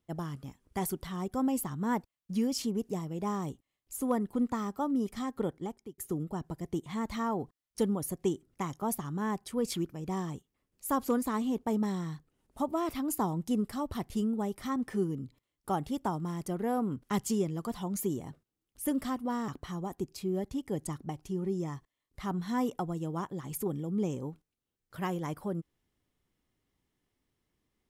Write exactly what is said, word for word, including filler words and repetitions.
ยาบาลเนี่ยแต่สุดท้ายก็ไม่สามารถยื้อชีวิตยายไว้ได้ส่วนคุณตาก็มีค่ากรดแลคติกสูงกว่าปกติห้าเท่าจนหมดสติแต่ก็สามารถช่วยชีวิตไว้ได้สอบสวนสาเหตุไปมาพบว่าทั้งสองกินข้าวผัดทิ้งไว้ข้ามคืนก่อนที่ต่อมาจะเริ่มอาเจียนแล้วก็ท้องเสียซึ่งคาดว่าภาวะติดเชื้อที่เกิดจากแบคทีเรียทำให้อวัยวะหลายส่วนล้มเหลวใครหลายคน